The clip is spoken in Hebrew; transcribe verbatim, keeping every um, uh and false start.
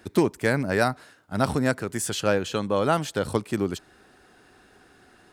תות, כן? היה, אנחנו נהיה כרטיס אשראי הראשון בעולם, שאתה יכול כאילו...